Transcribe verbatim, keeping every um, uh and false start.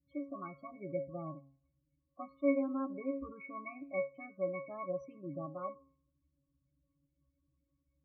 अच्छे समाचार विगतवार। ઓસ્ટ્રેલિયામાં બે પુરુષોને એસ્ટ્રાઝેનેકા રસી લીધા બાદ